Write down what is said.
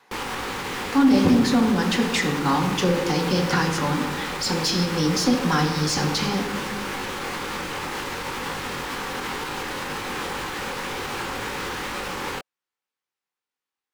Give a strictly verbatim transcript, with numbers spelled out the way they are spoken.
幫你輕鬆揾出全網最抵嘅貸款，甚至免息買二手車。